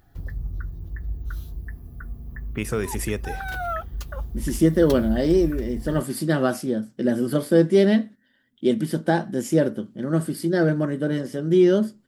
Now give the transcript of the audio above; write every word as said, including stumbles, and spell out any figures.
Piso diecisiete. diecisiete, bueno, ahí son oficinas vacías. El ascensor se detiene y el piso está desierto. En una oficina ves monitores encendidos